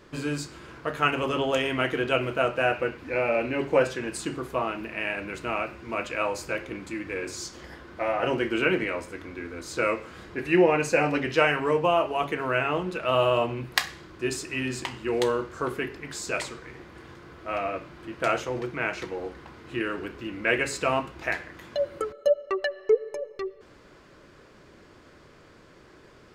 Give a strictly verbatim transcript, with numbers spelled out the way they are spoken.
are kind of a little lame. I could have done without that, but uh, no question, it's super fun, and there's not much else that can do this. Uh, I don't think there's anything else that can do this. So if you want to sound like a giant robot walking around, um, this is your perfect accessory. Uh, Pete Paschal with Mashable, here with the Mega Stomp Panic.